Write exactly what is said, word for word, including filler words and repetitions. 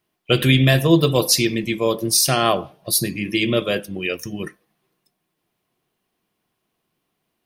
Rydw i'n meddwl dy fod ti yn mynd i fod yn sâl os wnei di ddim yfed mwy o ddŵr.